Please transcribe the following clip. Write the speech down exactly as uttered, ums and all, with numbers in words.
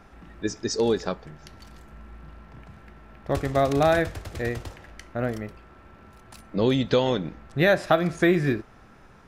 This this always happens. Talking about life. Okay, I know what you mean. No, you don't. Yes, having phases.